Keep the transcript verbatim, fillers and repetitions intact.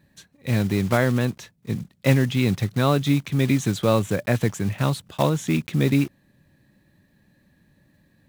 and the Environment, Energy and Technology Committees, as well as the Ethics and House Policy Committee.